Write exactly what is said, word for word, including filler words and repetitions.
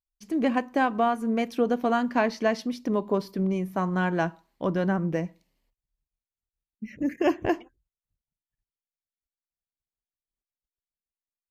Ve hatta bazı metroda falan karşılaşmıştım o kostümlü insanlarla o dönemde.